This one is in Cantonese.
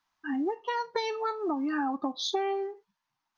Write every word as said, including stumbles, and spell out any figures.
喺一間 Band One 女校讀書